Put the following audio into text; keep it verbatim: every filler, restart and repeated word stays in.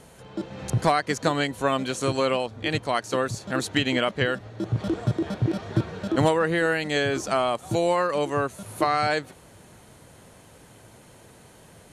Clock is coming from just a little any clock source, and we're speeding it up here. And what we're hearing is uh, four over five